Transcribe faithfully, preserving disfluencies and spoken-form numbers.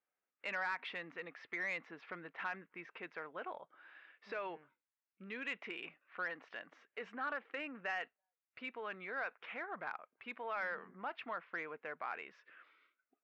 interactions and experiences from the time that these kids are little. So mm-hmm. nudity, for instance, is not a thing that people in Europe care about. People are mm-hmm. much more free with their bodies.